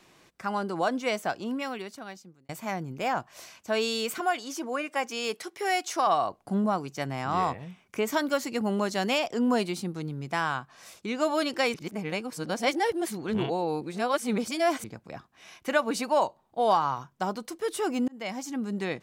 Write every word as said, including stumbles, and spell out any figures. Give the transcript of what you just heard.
강원도 원주에서 익명을 요청하신 분의 사연인데요. 저희 삼월 이십오일까지 투표의 추억 공모하고 있잖아요. 예. 그 선거 수교 공모전에 응모해 주신 분입니다. 읽어보니까 들어보시고 우와 나도 투표 추억 있는데 하시는 분들